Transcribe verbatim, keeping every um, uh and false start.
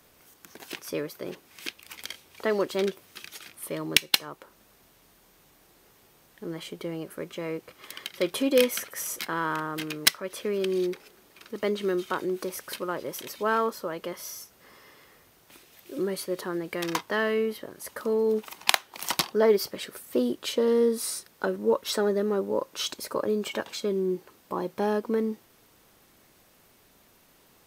Seriously. Don't watch any film with a dub. Unless you're doing it for a joke. So two discs, um, Criterion, the Benjamin Button discs were like this as well, so I guess most of the time they're going with those. That's cool. Load of special features. I've watched some of them. I watched, it's got an introduction by Bergman.